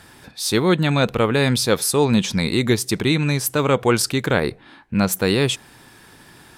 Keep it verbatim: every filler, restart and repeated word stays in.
Сегодня мы отправляемся в солнечный и гостеприимный Ставропольский край, настоящий